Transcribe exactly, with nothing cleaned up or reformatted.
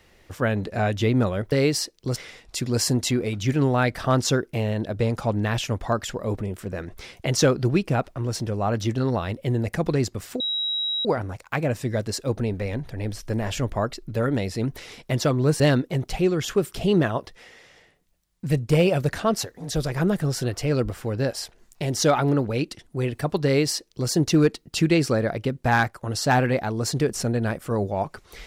friend uh, Jay Miller. Days to listen to a Judah and the Lie concert, and a band called National Parks were opening for them. And so the week up, I'm listening to a lot of Judah and the Lie, and then a couple days before, where I'm like, I got to figure out this opening band. Their name's the National Parks. They're amazing. And so I'm listening to them, and Taylor Swift came out the day of the concert. And so I was like, I'm not going to listen to Taylor before this. And so I'm going to wait, wait a couple days, listen to it. Two days later, I get back on a Saturday. I listen to it Sunday night for a walk.